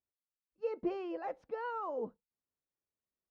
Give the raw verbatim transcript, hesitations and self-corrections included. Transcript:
Yippee! Let's go!